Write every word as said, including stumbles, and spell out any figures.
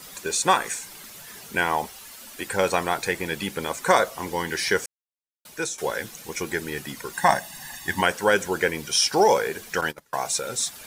this knife. Now, because I'm not taking a deep enough cut, I'm going to shift this way, which will give me a deeper cut. If my threads were getting destroyed during the process,